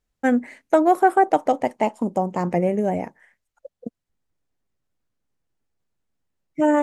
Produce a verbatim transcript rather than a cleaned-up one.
มันตองก็ค่อยๆตอกตอกแตกแตกของตองตามไปเรื่อยๆอ่ะใช่